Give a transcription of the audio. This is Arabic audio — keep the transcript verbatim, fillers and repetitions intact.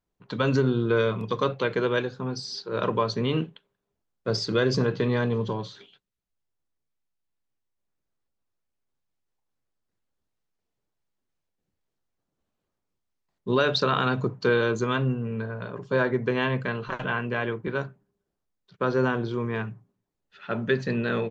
كنت بنزل آه، متقطع كده بقالي خمس آه، أربع سنين. بس بقالي سنتين يعني متواصل. والله بصراحة أنا كنت آه، زمان آه، رفيع جدا، يعني كان الحرق عندي عالي وكده. كنت رفيع زيادة عن اللزوم يعني. فحبيت إن